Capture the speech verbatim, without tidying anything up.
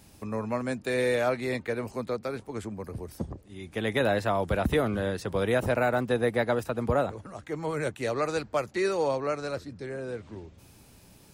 Normalmente alguien queremos contratar es porque es un buen refuerzo. ¿Y qué le queda a esa operación? ¿Se podría cerrar antes de que acabe esta temporada? Bueno, ¿a qué hemos venido aquí? ¿A hablar del partido o a hablar de las interioridades del club?